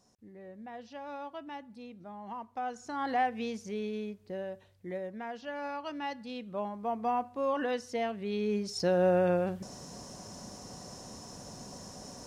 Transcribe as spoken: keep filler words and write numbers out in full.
Le major m'a dit bon en passant la visite, le major m'a dit bon bon bon pour le service.